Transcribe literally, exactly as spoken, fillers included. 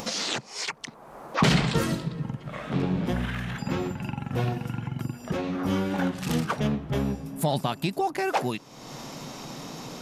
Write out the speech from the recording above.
Falta aqui qualquer coisa.